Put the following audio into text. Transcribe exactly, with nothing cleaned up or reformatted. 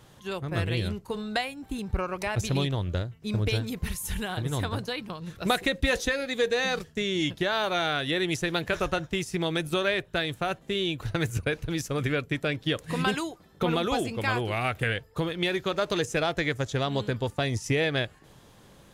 per mia. incombenti, improrogabili. Ma siamo in onda? Siamo impegni già... personali. Siamo, siamo già in onda. Ma sì. Che piacere di vederti, Chiara. Ieri mi sei mancata tantissimo, mezz'oretta. Infatti, in quella mezz'oretta mi sono divertita anch'io. Con Malù. Con Malù, con Malù. Ah, che... Come... Mi ha ricordato le serate che facevamo mm. tempo fa insieme.